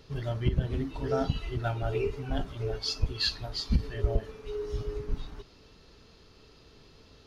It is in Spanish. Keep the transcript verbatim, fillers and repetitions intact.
de la vida agrícola y la marítima en las Islas Feroe.